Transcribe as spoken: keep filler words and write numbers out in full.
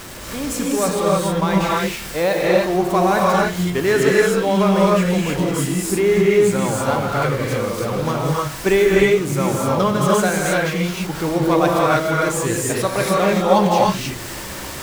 Em situações normais, é, é, eu vou falar aqui, beleza? beleza? Novamente, como eu disse, previsão, tá? Uma, uma previsão, não necessariamente porque eu vou falar que vai acontecer, é só para te dar um norte